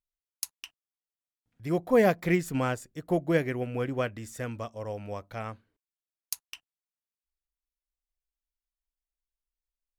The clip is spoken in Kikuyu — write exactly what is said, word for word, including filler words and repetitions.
Thigũkũ ya Christmas ĩkũngũyagĩrwo mweri wa December oro mwaka.